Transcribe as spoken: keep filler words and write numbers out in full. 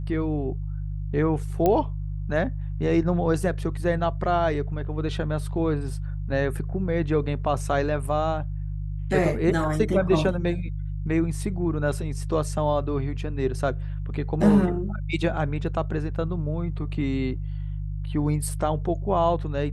que eu, eu for, né? E aí, no exemplo, se eu quiser ir na praia, como é que eu vou deixar minhas coisas, né? Eu fico com medo de alguém passar e levar. Eu, tô- É, eu não, aí não sei que tem vai me deixando como. meio, meio inseguro nessa em situação lá do Rio de Janeiro, sabe? Porque como a Aham. mídia, a mídia tá apresentando muito que, que o índice está um pouco alto, né?